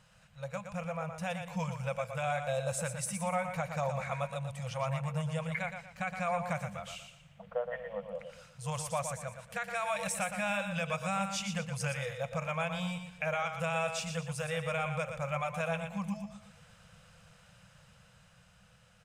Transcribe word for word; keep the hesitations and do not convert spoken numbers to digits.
لەگەڵ پەرلەمانتاری کورد لە بەغداد لە سەرلیستی گۆڕان کاکاو محەممەد ئەم توێژەوانەی بۆ دەنگی ئەمریکا. کاکاوام کاتە باش. زۆر سپاس دەکەم. کاکاوە ئێستاکە لە بەغداد چی دەگوزارێ؟ لە پەرلەمانی عێراقدا چی دەگوزارێ بەرامبەر پەرلەمانتارانی کورد و